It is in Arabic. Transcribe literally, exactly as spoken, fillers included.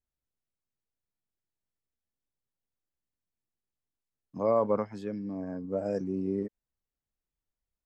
اه بروح جيم بقالي